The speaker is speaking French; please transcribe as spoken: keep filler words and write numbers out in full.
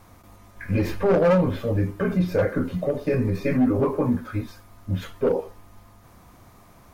Les sporondes sont des petits sacs qui contiennent les cellules reproductrices ou spores.